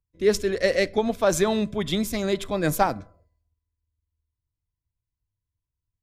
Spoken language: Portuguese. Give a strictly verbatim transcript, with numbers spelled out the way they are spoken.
O texto ele, é, é como fazer um pudim sem leite condensado.